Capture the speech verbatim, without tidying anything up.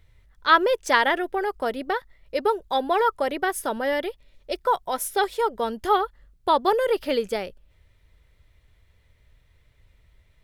ଆମେ ଚାରା ରୋପଣ କରିବା ଏବଂ ଅମଳ କରିବା ସମୟରେ ଏକ ଅସହ୍ୟ ଗନ୍ଧ ପବନରେ ଖେଳିଯାଏ।